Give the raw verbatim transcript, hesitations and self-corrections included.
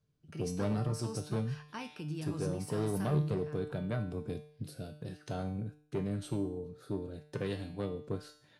Cristo rostro, ay, que guía si te da un código malo te lo puede cambiar porque o sea, están, tienen su, sus estrellas en juego, pues.